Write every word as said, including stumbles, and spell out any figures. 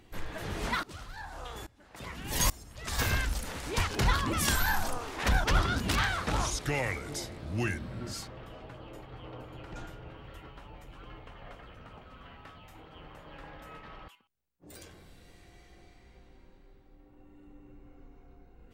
Skarlet wins.